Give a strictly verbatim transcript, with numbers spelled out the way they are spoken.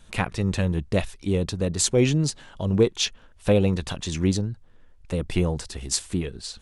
Captain turned a deaf ear to their dissuasions, on which, failing to touch his reason, they appealed to his fears.